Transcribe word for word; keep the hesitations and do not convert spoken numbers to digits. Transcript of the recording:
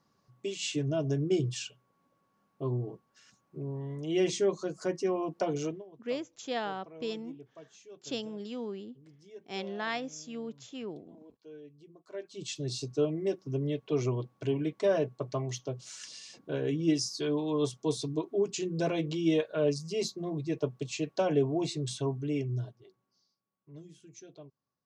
пищи надо меньше. Вот. Я еще хотел также, ну, Grace Chia Pin Cheng Liu and Lai Xiu Chiu. Вот, демократичность этого метода мне тоже вот привлекает, потому что э, есть способы очень дорогие, а здесь, ну, где-то почитали восемьдесят рублей на день. Ну и с учетом